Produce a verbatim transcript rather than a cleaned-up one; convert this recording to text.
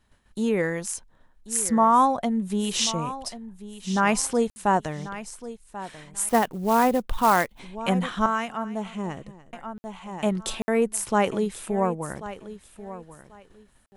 Ears, Ears small and V-shaped, nicely feathered, nicely feathered, set wide apart wide and high on the head, on the head and carried slightly, and carried forward. Slightly forward.